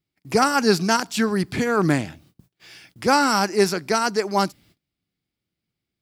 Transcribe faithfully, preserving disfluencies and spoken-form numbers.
God is not your repairman. God is a God that wants